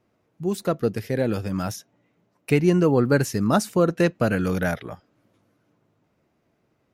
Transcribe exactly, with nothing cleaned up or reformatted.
busca proteger a los demás, queriendo volverse más fuerte para lograrlo.